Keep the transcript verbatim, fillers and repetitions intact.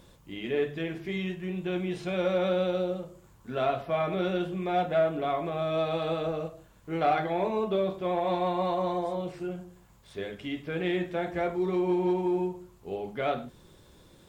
Il était le fils d'une demi-sœur, la fameuse Madame Larmeur, la grande Hortense, celle qui tenait un caboulot au gars